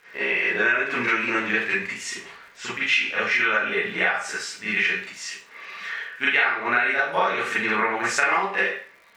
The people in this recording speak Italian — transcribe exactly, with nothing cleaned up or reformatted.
ed è veramente un giochino divertentissimo. Su P C è uscito dall'Early Access di recentissimo. Chiudiamo con Narita Boy, che ho finito proprio questa notte,